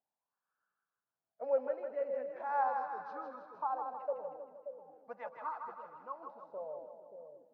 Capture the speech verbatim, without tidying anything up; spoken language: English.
And when many days had passed, the Jews plotted to kill him. But their plot became known to Saul.